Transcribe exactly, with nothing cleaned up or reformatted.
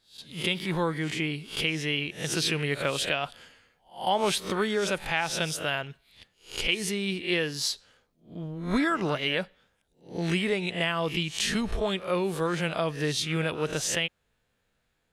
Genki Horiguchi, K Z, and Susumu Yokosuka. Almost three years have passed since then. K Z is weirdly leading now the two point oh version of this unit with the same